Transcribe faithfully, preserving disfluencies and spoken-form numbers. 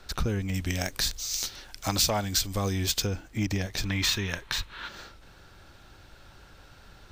It's clearing E B X and assigning some values to E D X and E C X.